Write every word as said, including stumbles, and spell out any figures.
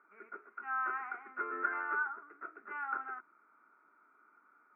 It's shining down, down.